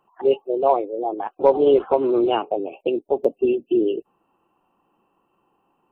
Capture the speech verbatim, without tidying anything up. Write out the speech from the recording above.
เล็กน้อยๆนั่นน่ะบ่มีความยากปานใดเป็นปกติที่